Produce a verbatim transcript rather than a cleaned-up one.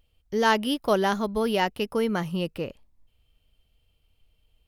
লাগি কলা হব ইয়াকে কৈ মাহীয়েকে